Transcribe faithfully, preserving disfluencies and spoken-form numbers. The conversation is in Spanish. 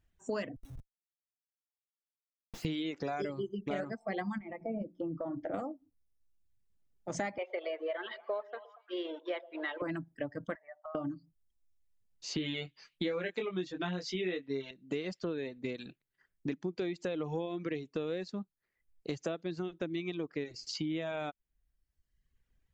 fuerte. Sí, claro, Y, y creo claro. que fue la manera que, que encontró, o sea, que se le dieron las cosas y, y al final, bueno, creo que perdió todo, ¿no? Sí, y ahora que lo mencionas así de, de, de esto, de- del, del punto de vista de los hombres y todo eso, estaba pensando también en lo que decía